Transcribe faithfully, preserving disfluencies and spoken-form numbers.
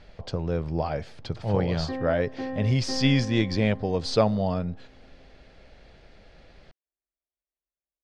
to live life to the fullest, oh, yeah. right? And he sees the example of someone